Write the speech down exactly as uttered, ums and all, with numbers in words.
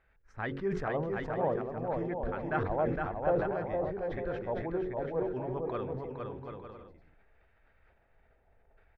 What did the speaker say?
Cycle চালানোর সময় মুখে যে ঠান্ডা হাওয়া বাতাস লাগে সেটা সকলে সকলে অনুভব করা উচিত।